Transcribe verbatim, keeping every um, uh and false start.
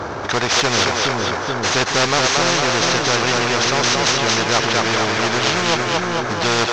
Collectionneur. C'est un Martin le sept avril mille neuf cent six sur les Arts Carrières de jour de